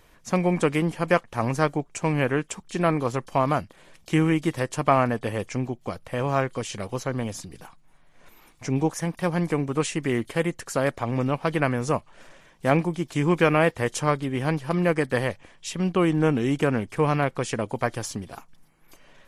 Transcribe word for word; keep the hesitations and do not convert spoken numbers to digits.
성공적인 협약 당사국 총회를 촉진한 것을 포함한 기후위기 대처 방안에 대해 중국과 대화할 것이라고 설명했습니다. 중국 생태환경부도 십이일 캐리 특사의 방문을 확인하면서 양국이 기후변화에 대처하기 위한 협력에 대해 심도 있는 의견을 교환할 것이라고 밝혔습니다.